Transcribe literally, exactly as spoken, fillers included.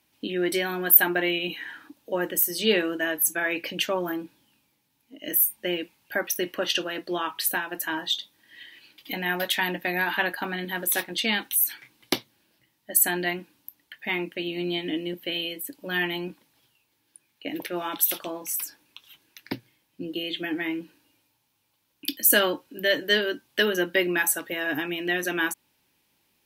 you were dealing with somebody, or this is you, that's very controlling. It's, they purposely pushed away, blocked, sabotaged. And now they're trying to figure out how to come in and have a second chance. Ascending, preparing for union, a new phase, learning, getting through obstacles, engagement ring. So the, the, there was a big mess up here. I mean, there's a mess.